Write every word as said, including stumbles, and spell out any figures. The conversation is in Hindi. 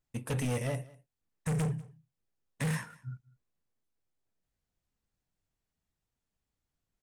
दिक्कत ये है।